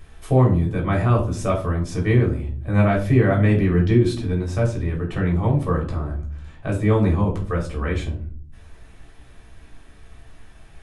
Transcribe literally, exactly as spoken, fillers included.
inform you that my health is suffering severely, and that I fear I may be reduced to the necessity of returning home for a time, as the only hope of restoration.